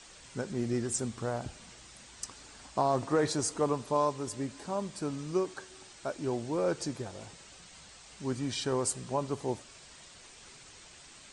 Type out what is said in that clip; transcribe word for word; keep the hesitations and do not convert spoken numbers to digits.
Let me lead us in prayer. Our gracious God and Father, as we come to look at your word together, would you show us wonderful